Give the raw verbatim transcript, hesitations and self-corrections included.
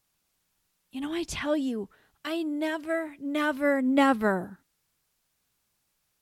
You know, I tell you, I never, never, never